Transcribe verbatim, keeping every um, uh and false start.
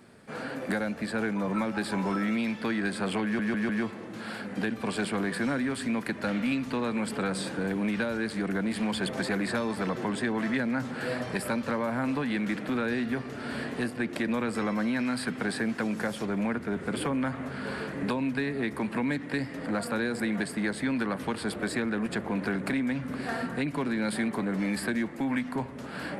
garantizar el normal desenvolvimiento y desarrollo del proceso eleccionario, sino que también todas nuestras eh, unidades y organismos especializados de la Policía Boliviana están trabajando, y en virtud de ello es de que en horas de la mañana se presenta un caso de muerte de persona donde eh, compromete las tareas de investigación de la Fuerza Especial de Lucha contra el Crimen en coordinación con el Ministerio Público